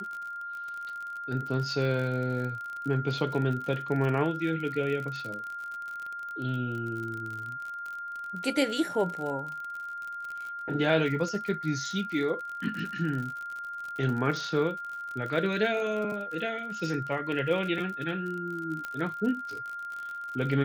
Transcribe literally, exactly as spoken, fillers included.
Entonces me empezó a comentar como en audios lo que había pasado. Y... ¿Qué te dijo, po? Ya, lo que pasa es que al principio, en marzo, la Caro era, era, se sentaba con Aaron y eran, eran, eran juntos. Lo que me